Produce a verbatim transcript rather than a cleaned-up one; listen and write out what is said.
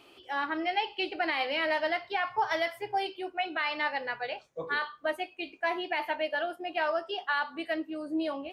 हमने ना एक किट बनाए हुए हैं अलग अलग कि आपको अलग से कोई इक्विपमेंट बाय ना करना पड़े। okay. आप बस एक किट का ही पैसा पे करो। उसमें क्या होगा कि आप भी कंफ्यूज नहीं होंगे